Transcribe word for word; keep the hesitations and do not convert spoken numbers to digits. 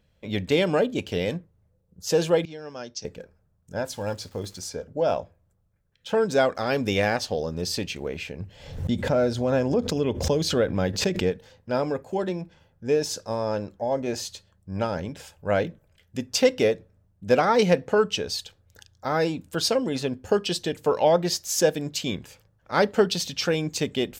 You're damn right you can. It says right here on my ticket. That's where I'm supposed to sit. Well, turns out I'm the asshole in this situation, because when I looked a little closer at my ticket, now I'm recording this on August ninth, right? The ticket that I had purchased, I, for some reason, purchased it for August seventeenth. I purchased a train ticket